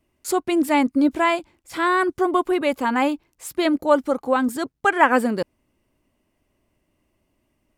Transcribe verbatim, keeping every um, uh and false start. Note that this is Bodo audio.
शपिं जायेन्टनिफ्राय सानफ्रोमबो फैबाय थानाय स्पेम कलफोरखौ आं जोबोद रागा जोंदों।